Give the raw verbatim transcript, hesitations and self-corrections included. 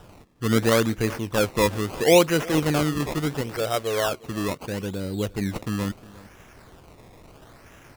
the majority peaceful protesters, or just even angry citizens that have a right to be upset at a weapons convention.